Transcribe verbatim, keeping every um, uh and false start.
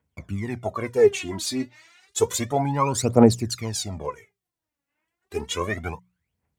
papíry pokryté čímsi, co připomínalo satanistické symboly. Ten člověk byl